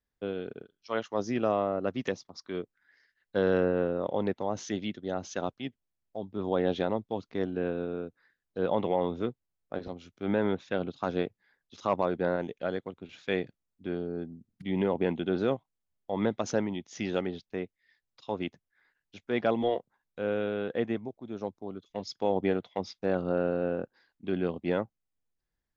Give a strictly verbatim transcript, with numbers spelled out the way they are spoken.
euh, j'aurais choisi la, la vitesse parce que euh, en étant assez vite ou bien assez rapide, on peut voyager à n'importe quel euh, euh, endroit on veut. Par exemple, je peux même faire le trajet du travail ou bien à l'é- à l'école que je fais de d'une heure ou bien de deux heures en même pas cinq minutes si jamais j'étais trop vite. Je peux également euh, aider beaucoup de gens pour le transport ou bien le transfert euh, de leurs biens.